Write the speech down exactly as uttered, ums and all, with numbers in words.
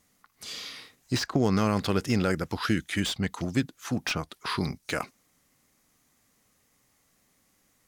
I Skåne har antalet inlagda på sjukhus med covid fortsatt sjunka.